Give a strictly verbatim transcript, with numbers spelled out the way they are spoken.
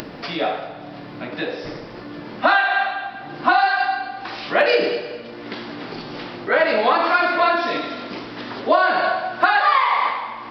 Tee up. Like this. Hut! Hut! Ready? Ready. One time punching. One.